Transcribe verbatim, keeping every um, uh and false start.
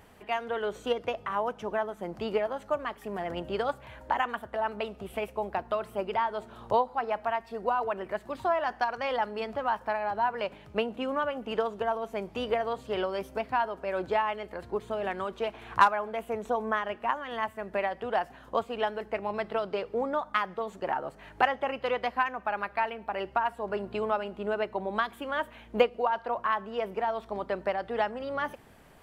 Marcando los siete a ocho grados centígrados con máxima de veintidós, para Mazatlán veintiséis con catorce grados. Ojo allá para Chihuahua, en el transcurso de la tarde el ambiente va a estar agradable, veintiuno a veintidós grados centígrados, cielo despejado, pero ya en el transcurso de la noche habrá un descenso marcado en las temperaturas, oscilando el termómetro de uno a dos grados. Para el territorio tejano, para McAllen, para El Paso, veintiuno a veintinueve como máximas, de cuatro a diez grados como temperatura mínimas.